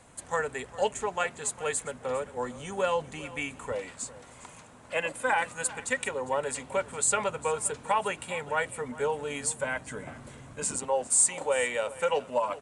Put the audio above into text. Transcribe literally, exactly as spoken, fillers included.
part of the ultralight displacement boat, or U L D B craze. And in fact, this particular one is equipped with some of the boats that probably came right from Bill Lee's factory. This is an old Seaway uh, fiddle block.